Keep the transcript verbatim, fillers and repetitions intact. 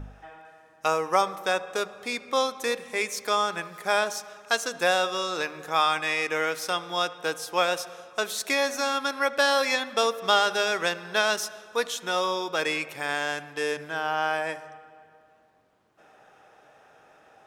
A rump that the people did hate, scorn, and curse, as a devil incarnate, or of somewhat that's worse, of schism and rebellion, both mother and nurse, which nobody can deny.